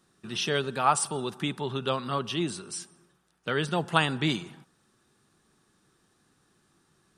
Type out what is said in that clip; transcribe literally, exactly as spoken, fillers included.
to share the gospel with people who don't know Jesus. There is no plan B.